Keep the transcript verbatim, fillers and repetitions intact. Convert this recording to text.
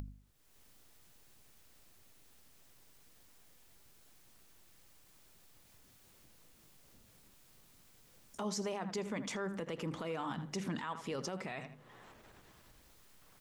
Oh, so they have different turf that they can play on, different outfields. Okay.